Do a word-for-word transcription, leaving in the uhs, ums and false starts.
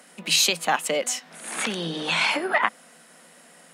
You'd be shit at it. See, who...